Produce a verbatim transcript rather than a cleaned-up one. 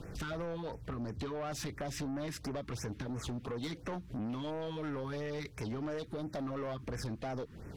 Estado prometió hace casi un mes que iba a presentarnos un proyecto, no lo he, que yo me dé cuenta, no lo ha presentado.